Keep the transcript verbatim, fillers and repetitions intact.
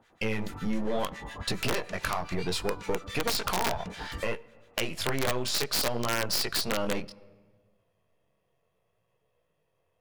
and you want to get a copy of this workbook, give us a call at eight three zero, six zero nine, six nine eight